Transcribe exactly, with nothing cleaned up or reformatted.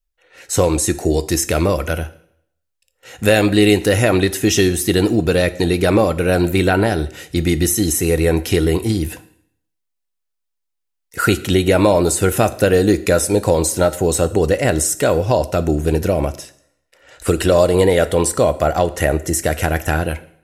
Som psykotiska mördare. Vem blir inte hemligt förtjust i den oberäkneliga mördaren Villanelle i B B C-serien Killing Eve? Skickliga manusförfattare lyckas med konsten att få oss att både älska och hata boven i dramat. Förklaringen är att de skapar autentiska karaktärer.